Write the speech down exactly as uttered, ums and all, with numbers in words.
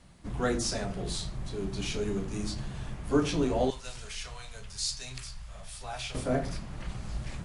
great samples to, to show you with these. Virtually all of them are showing a distinct uh, flash effect.